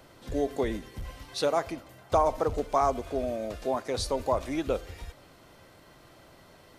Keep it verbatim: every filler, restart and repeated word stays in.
Coco aí, será que estava preocupado com, com a questão com a vida?